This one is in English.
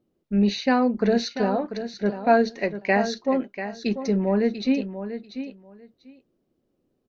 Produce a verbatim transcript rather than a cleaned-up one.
Michel Grosclaude proposed a Gascon etymology.